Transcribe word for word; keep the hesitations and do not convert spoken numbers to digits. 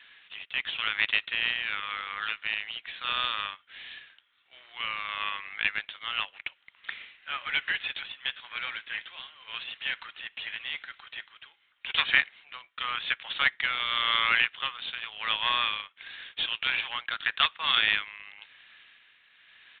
des textes sur le V T T, euh, le V M X euh, ou euh, éventuellement la route. Alors, le but c'est aussi de mettre en valeur le territoire, hein, aussi bien côté Pyrénées que côté Coteaux. Tout à fait. Donc euh, c'est pour ça que euh, l'épreuve se déroulera euh, sur deux jours en quatre étapes. Et, euh,